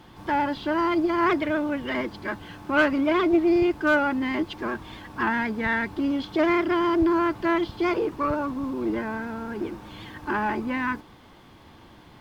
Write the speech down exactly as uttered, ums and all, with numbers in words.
Старша я, дружечко, поглянь віконечко, а як іще рано, то ще й погуляєм, а як